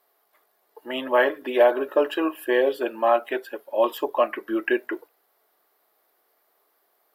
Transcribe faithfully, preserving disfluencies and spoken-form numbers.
Meanwhile, the agricultural fairs and markets have also contributed to